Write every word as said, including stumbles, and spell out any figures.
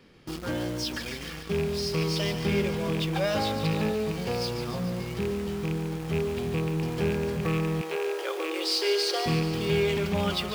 Saint Peter, won't you ask forgiveness, you know? Yeah, when you see Saint Peter, won't you